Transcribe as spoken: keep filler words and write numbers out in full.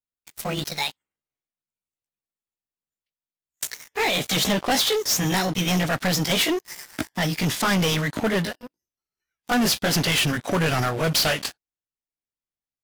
for you today. Alright, if there's no questions, then that will be the end of our presentation. Uh, you can find a recorded, find this presentation recorded on our website,